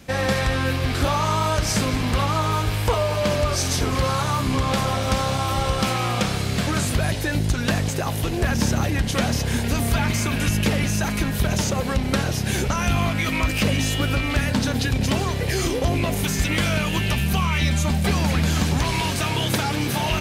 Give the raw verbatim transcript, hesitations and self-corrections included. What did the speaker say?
Finesse, I address the facts of this case. I confess are a mess. I argue my case with a man, judge and jury. All my fists in the air with defiance and fury. Rumble, tumble, fountain, fall.